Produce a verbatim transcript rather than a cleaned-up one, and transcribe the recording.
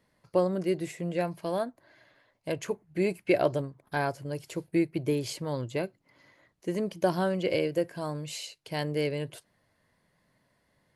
Yapmalı mı diye düşüneceğim falan. Yani çok büyük bir adım hayatımdaki çok büyük bir değişim olacak. Dedim ki daha önce evde kalmış kendi evini